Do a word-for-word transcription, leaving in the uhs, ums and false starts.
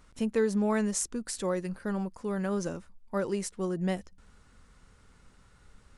I think there is more in this spook story than Colonel McClure knows of, or at least will admit.